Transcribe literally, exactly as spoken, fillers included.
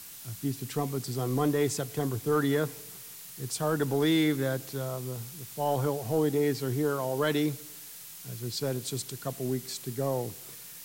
The Feast of Trumpets is on Monday, September thirtieth. It's hard to believe that uh, the, the fall holy days are here already. As I said, it's just a couple weeks to go.